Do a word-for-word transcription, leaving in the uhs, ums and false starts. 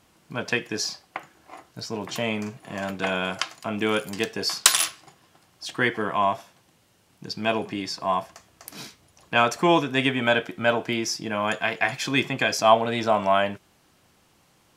I'm going to take this this little chain and uh, undo it and get this scraper off, this metal piece off. Now it's cool that they give you a metal piece. You know, I, I actually think I saw one of these online.